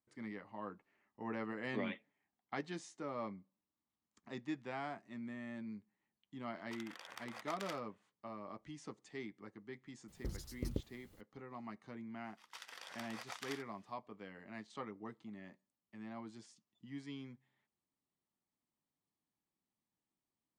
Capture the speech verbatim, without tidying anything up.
it's going to get hard or whatever. And right. I just, um, I did that. And then, you know, I, I got a, a piece of tape, like a big piece of tape, like three inch tape. I put it on my cutting mat and I just laid it on top of there and I started working it. And then I was just using